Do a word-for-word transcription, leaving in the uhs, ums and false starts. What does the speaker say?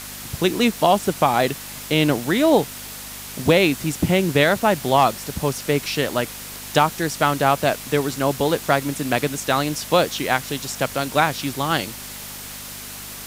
completely falsified in real ways. He's paying verified blogs to post fake shit. Like, doctors found out that there was no bullet fragments in Megan Thee Stallion's foot. She actually just stepped on glass. She's lying.